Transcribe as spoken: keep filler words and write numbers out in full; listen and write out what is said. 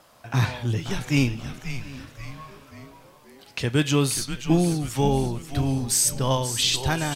اهل یقین که به جز او و دوست داشتن